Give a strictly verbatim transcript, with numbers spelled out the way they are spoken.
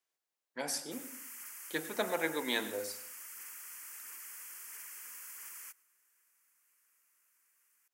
¿Ah, sí? ¿Qué frutas me recomiendas?